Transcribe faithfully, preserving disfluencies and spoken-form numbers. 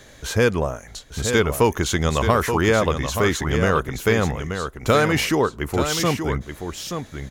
Headlines, instead of focusing on the harsh realities facing American families. Time is short before something